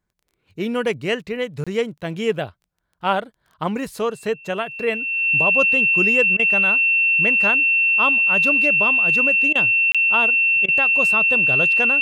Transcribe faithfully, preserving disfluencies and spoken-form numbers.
ᱤᱧ ᱱᱚᱸᱰᱮ ᱜᱮᱞ ᱴᱤᱲᱤᱡ ᱫᱷᱩᱨᱤᱭᱟᱹᱧ ᱛᱟᱸᱜᱤᱭᱮᱫᱟ ᱟᱨᱚᱢᱨᱤᱛᱥᱚᱨ ᱥᱮᱫ ᱪᱟᱞᱟᱜ ᱴᱨᱮᱱ ᱵᱟᱵᱚᱫᱛᱮᱧ ᱠᱩᱞᱤᱭᱮᱫ ᱢᱮ ᱠᱟᱱᱟ, ᱢᱮᱱᱠᱷᱟᱱ ᱟᱢ ᱟᱸᱡᱚᱢ ᱜᱮ ᱵᱟᱢ ᱟᱸᱡᱚᱢᱮᱫ ᱛᱤᱧᱟ ᱟᱨ ᱮᱴᱟᱜ ᱠᱚ ᱥᱟᱶᱛᱮᱢ ᱜᱟᱞᱚᱪ ᱠᱟᱱᱟ ᱾